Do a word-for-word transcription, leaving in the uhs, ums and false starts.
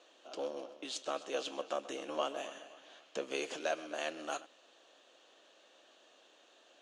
तू इज्जतां ते अजमतां देने वाला है। तो वेख लै मैं नक